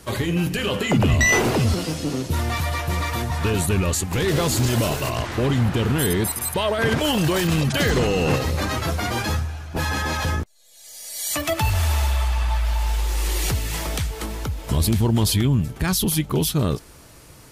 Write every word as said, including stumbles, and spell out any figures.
Gente Latina. Desde Las Vegas, Nevada, por internet, para el mundo entero. Más información, casos y cosas